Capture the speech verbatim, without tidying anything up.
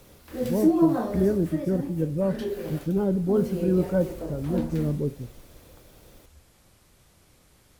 Вот, члены пятерки держав начинают больше привыкать к совместной работе.